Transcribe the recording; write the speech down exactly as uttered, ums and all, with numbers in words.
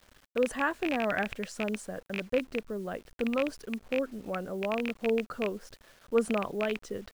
It was half an hour after sunset, and the Big Dipper light, the most important one along the whole coast, was not lighted.